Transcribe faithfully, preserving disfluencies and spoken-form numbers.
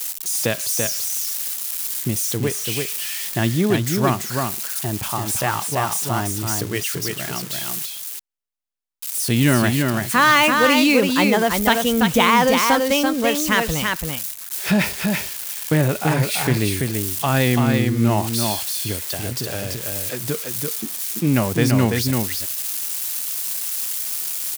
Steps, steps, Mister Witch. Mister Witch. Now you were now drunk, you were drunk and passed and out last time Mister Witch was around. So you don't so you don't recognize. Hi, Hi, what are you? What are you? Another, Another fucking, fucking dad, dad or something? something? What's happening? What's happening? well, well, actually, actually I'm, I'm not, not your dad. Your dad. Uh, uh, uh, no, there's no, no there's no reason.